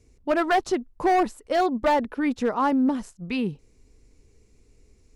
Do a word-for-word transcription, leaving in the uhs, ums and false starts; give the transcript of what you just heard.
What a wretched, coarse, ill-bred creature I must be!